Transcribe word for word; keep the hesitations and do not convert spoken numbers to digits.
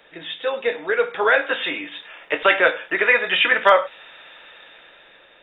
You can still get rid of parentheses. It's like a, you can think of the distributive property